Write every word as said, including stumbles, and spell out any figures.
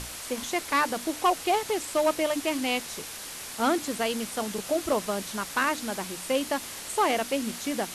ser checada por qualquer pessoa pela internet. Antes, a emissão do comprovante na página da Receita só era permitida